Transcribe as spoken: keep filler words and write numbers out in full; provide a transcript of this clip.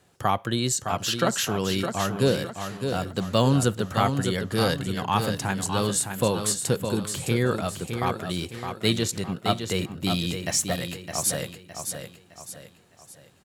properties, properties um, structurally, um, structurally are good. Are good. Uh, the bones of the property are good. You know, oftentimes those folks took good care of the property. They just didn't update the aesthetic, I'll say. I'll say. I'll say.